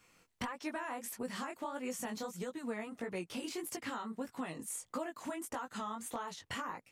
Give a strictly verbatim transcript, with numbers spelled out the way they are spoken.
Pack your bags with high-quality essentials you'll be wearing for vacations to come with Quince. Go to quince dot com slash pack